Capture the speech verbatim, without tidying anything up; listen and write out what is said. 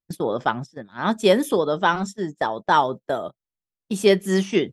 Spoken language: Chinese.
索的方式嘛，然后检索的方式找到的一些资讯，